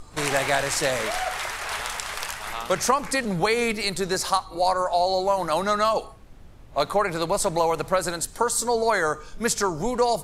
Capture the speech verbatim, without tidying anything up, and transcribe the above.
I gotta say. Uh-huh. But Trump didn't wade into this hot water all alone. Oh, no, no. According to the whistleblower, the president's personal lawyer, Mister Rudolph